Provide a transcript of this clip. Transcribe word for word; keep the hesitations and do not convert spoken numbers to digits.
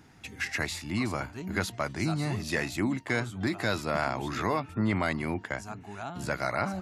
Шчасліва гаспадыня, зязюлька ды каза ўжо не манюка. За гара